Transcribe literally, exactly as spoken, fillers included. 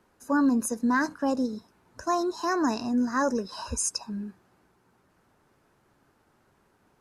performance of Macready, playing Hamlet, and loudly hissed him.